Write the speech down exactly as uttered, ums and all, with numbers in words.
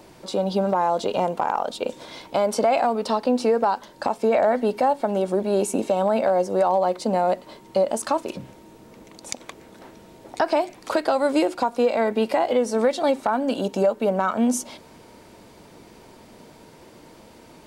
in human biology and biology. And today I will be talking to you about Coffea arabica from the Rubiaceae family, or as we all like to know it, it as coffee. So. Okay, quick overview of Coffea arabica. It is originally from the Ethiopian mountains.